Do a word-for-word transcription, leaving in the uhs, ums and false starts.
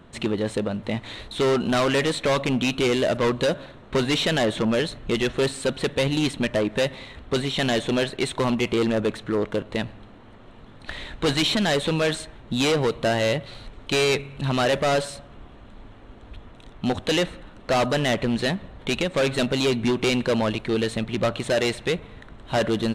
की वजह से बनते हैं। So now let us talk in detail about the position isomers. ये जो फर्स्ट सबसे पहली इसमें टाइप है पोजीशन आइसोमर्स, इसको हम डिटेल में अब एक्सप्लोर करते हैं। पोजीशन आइसोमर्स ये होता है कि हमारे पास मुख्तलिफ कार्बन एटम्स हैं, ठीक है। फॉर एग्जांपल ये एक ब्यूटेन का मॉलिक्यूल है सिंपली, बाकी सारे इस पे हाइड्रोजन